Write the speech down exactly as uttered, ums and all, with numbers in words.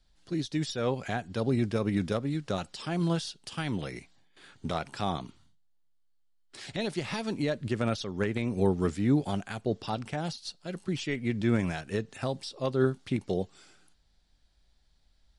please do so at w w w dot timeless timely dot com. And if you haven't yet given us a rating or review on Apple Podcasts, I'd appreciate you doing that. It helps other people